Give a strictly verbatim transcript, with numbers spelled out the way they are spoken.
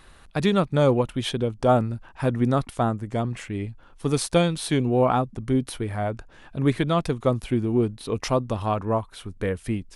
I do not know what we should have done had we not found the gum tree, for the stones soon wore out the boots we had, and we could not have gone through the woods or trod the hard rocks with bare feet.